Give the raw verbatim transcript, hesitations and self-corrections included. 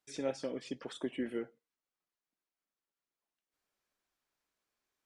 destination aussi pour ce que tu veux.